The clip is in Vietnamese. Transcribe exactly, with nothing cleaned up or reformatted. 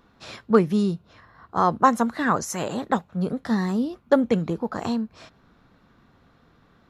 Bởi vì uh, ban giám khảo sẽ đọc những cái tâm tình đấy của các em.